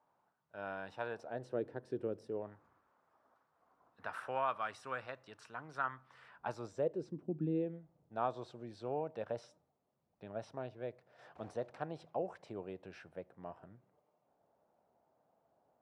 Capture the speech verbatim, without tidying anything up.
Äh, ich hatte jetzt ein, zwei Kacksituationen. Davor war ich so ahead, jetzt langsam. Also Z ist ein Problem, Naso sowieso, der Rest, den Rest mache ich weg. Und Z kann ich auch theoretisch wegmachen.